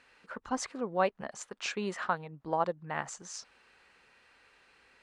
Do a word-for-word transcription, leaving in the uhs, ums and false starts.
In crepuscular whiteness, the trees hung in blotted masses.